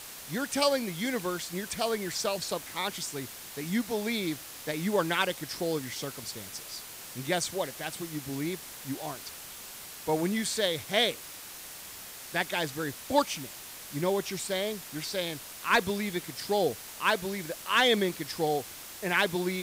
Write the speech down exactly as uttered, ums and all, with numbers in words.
You're telling the universe and you're telling yourself subconsciously that you believe that you are not in control of your circumstances. And guess what? If that's what you believe, you aren't. But when you say, hey, that guy's very fortunate, you know what you're saying? You're saying, I believe in control. I believe that I am in control, and I believe